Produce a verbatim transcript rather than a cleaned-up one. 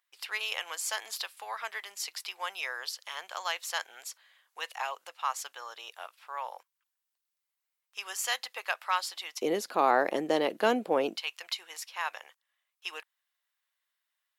three and was sentenced to four hundred sixty-one years and a life sentence without the possibility of parole. He was said to pick up prostitutes in his car and then at gunpoint take them to his cabin. He would